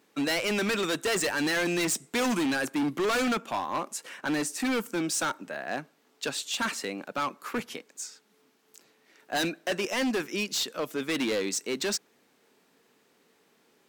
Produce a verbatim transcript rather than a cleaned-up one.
And they're in the middle of the desert, and they're in this building that has been blown apart, and there's two of them sat there just chatting about cricket. Um, at the end of each of the videos, it just